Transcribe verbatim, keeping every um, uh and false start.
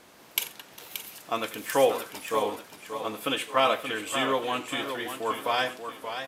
On the controller, on the controller, on the finished product here, zero, one, two, three, four, five.